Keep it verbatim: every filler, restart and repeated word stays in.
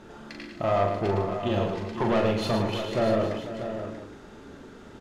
uh, for, you know, providing some uh,